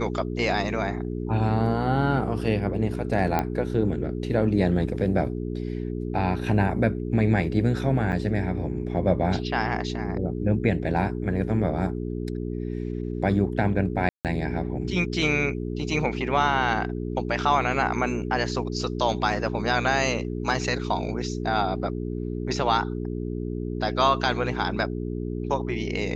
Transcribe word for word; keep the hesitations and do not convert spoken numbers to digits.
กี่ยวกับ เอ ไอ ด้วยฮะอ่าโอเคครับอันนี้เข้าใจละก็คือเหมือนแบบที่เราเรียนมันก็เป็นแบบอ่าคณะแบบใหม่ๆที่เพิ่งเข้ามาใช่ไหมครับผมเพราะแบบว่าใช่ฮะใช่แบบเริ่มเปลี่ยนไปละมันก็ต้องแบบว่าประยุกต์ตามกันไปอะไรเงี้ยครับผมจริงๆจริงๆผมคิดว่าผมไปเข้าอันนั้นอ่ะมันอาจจะสุดสุดโต่งไปแต่ผมอยากได้ mindset ของวิศเอ่อแบบวิศวะแต่ก็การบริหารแบบพวก บี บี เอ